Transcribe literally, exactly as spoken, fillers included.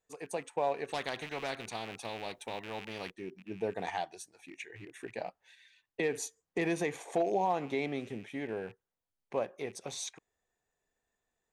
it's like twelve. If like I could go back in time and tell like twelve year old me, like, dude, they're gonna have this in the future, he would freak out. It's it is a full on gaming computer, but it's a screen